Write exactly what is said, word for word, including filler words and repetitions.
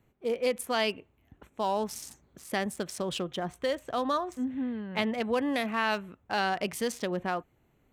it, it's like false sense of social justice almost, mm-hmm. and it wouldn't have uh, existed without